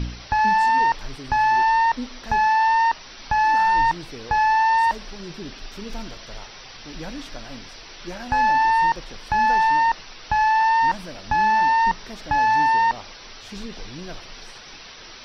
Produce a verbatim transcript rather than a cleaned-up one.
大切にする、一回今ある人生を最高に生きるって決めたんだったらもうやるしかないんですよ。やらないなんていう選択肢は存在しない。なぜならみんなの一回しかない人生が主人公みんなだからです。